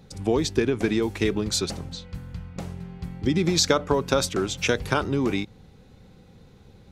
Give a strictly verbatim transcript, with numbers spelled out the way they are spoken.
voice data video cabling systems. V D V Scott Pro testers check continuity